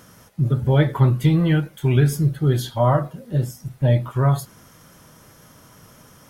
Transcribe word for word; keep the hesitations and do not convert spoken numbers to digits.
The boy continued to listen to his heart as they crossed.